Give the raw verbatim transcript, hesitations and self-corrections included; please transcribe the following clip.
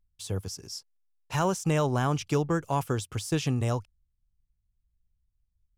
surfaces. Palace Nail Lounge Gilbert offers precision nail